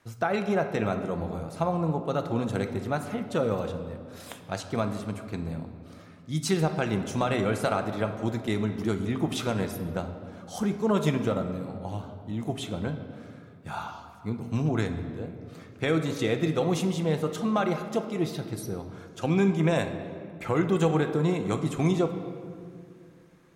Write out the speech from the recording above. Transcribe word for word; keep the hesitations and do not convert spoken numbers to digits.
그래서 딸기 라떼를 만들어 먹어요. 사 먹는 것보다 돈은 절약되지만 살쪄요 하셨네요. 맛있게 만드시면 좋겠네요. 이칠사팔 님 주말에 열 살 아들이랑 보드게임을 무려 일곱 시간을 했습니다. 허리 끊어지는 줄 알았네요. 와, 일곱 시간을? 야, 이건 너무 오래 했는데. 배효진씨 애들이 너무 심심해서 천 마리 학접기를 시작했어요. 접는 김에 별도 접으랬더니 여기 종이 접